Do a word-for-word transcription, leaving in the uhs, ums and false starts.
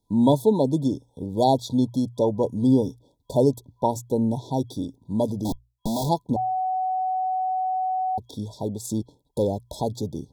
ꯃꯐꯝ ꯑꯗꯨꯒꯤ ꯔꯥꯖꯅꯤꯇꯤ ꯇꯧꯕ ꯃꯤꯑꯣꯏ ꯈꯥꯂꯤꯗ ꯄꯥꯁꯇꯟꯅ ꯍꯥꯏꯈꯤ ꯃꯗꯨꯗꯤ ꯃꯍꯥꯛꯅ ꯍꯥꯏꯕꯁꯤ ꯀꯌꯥ ꯊꯥꯖꯗꯦ꯫